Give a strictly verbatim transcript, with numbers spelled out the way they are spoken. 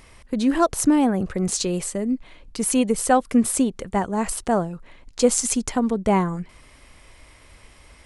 Could you help smiling, Prince Jason, to see the self-conceit of that last fellow just as he tumbled down?